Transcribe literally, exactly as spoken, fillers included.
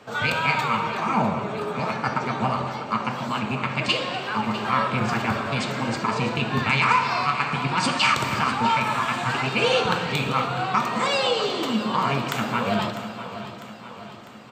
P M wow, tataknya bola akan kembali kita kecil, namun akhir saja miskomunikasi tipu daya akan tinggi masuknya satu tembakan kali ini menghilang. Baik sekali.